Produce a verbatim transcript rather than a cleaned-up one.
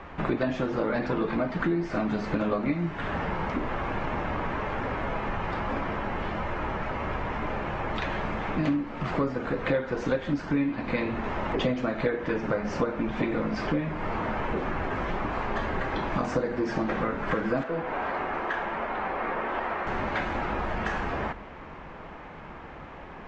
Credentials are entered automatically, so I'm just going to log in. And of course the character selection screen, I can change my characters by swiping the finger on the screen. I'll select this one for, for example.